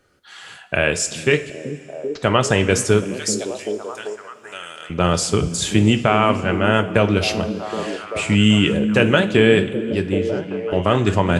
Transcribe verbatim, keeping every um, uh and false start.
Euh, ce qui fait que tu commences à investir presque trop de temps dans ça, tu finis par vraiment perdre le chemin. Puis, euh, tellement qu'il y a des gens qui vont vendre des formations